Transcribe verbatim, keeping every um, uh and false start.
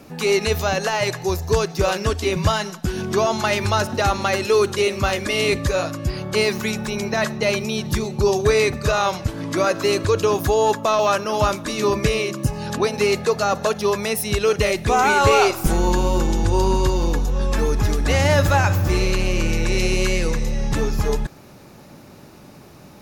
Okay, never lie, cause God, you are not a man. You are my master, my Lord and my maker. Everything that I need, you go welcome. You are the God of all power, no one be your mate. When they talk about your mercy, Lord, I do relate. Oh, Lord, you never fail. You're so